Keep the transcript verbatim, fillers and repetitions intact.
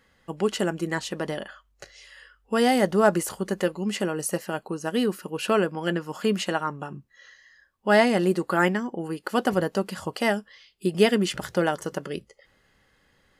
תרבות של המדינה שבדרך. הוא היה ידוע בזכות התרגום שלו לספר הכוזרי ופירושו למורה נבוכים של הרמב"ם. הוא היה יליד אוקראינה, ובעקבות עבודתו כחוקר, היגר עם משפחתו לארצות הברית.